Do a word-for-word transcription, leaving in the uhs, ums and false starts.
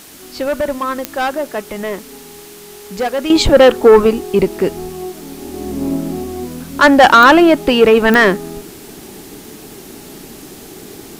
சிவபெருமானுக்காக கட்டின ஜெகதீஸ்வரர் கோவில் இருக்கு. அந்த ஆலயத்து இறைவனை